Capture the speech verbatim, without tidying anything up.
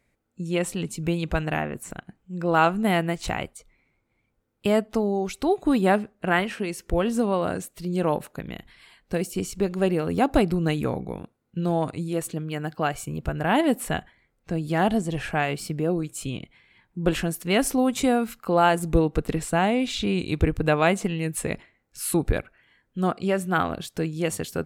если тебе не понравится. Главное — начать. Эту штуку я раньше использовала с тренировками. То есть я себе говорила, я пойду на йогу, но если мне на классе не понравится, то я разрешаю себе уйти. В большинстве случаев класс был потрясающий, и преподавательницы супер. Но я знала, что если что-то